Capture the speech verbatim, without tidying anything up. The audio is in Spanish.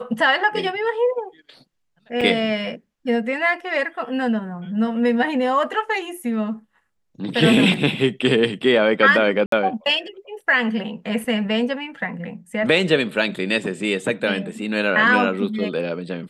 ¿Sabes lo que yo me imaginé? ¿Qué? Eh, que no tiene nada que ver con... No, no, no, no, me imaginé otro feísimo, pero no. ¿Qué? ¿Qué? ¿Qué? A ver, Ah, contame, contame. Benjamin Franklin, ese Benjamin Franklin, ¿cierto? Benjamin Franklin, ese sí, exactamente. Sí. Sí, no era, no Ah, era ok. Roosevelt, era Benjamin